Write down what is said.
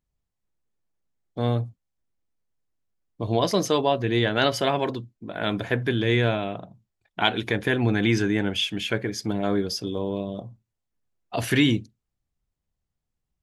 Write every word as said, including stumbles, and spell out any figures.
اه. ما هم اصلا سوا بعض ليه يعني؟ انا بصراحه برضو ب- انا بحب اللي هي عار- اللي كان فيها الموناليزا دي، انا مش مش فاكر اسمها قوي، بس اللي هو افري.